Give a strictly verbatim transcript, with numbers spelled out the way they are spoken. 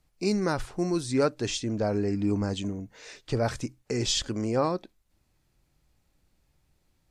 این مفهومو زیاد داشتیم در لیلی و مجنون که وقتی عشق میاد